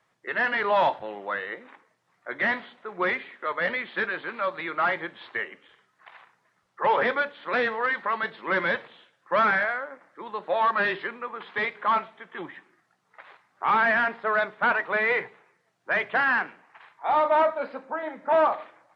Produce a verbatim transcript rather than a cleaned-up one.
in any lawful way, against the wish of any citizen of the United States, prohibits slavery from its limits prior to the formation of a state constitution? I answer emphatically, they can. How about the Supreme Court?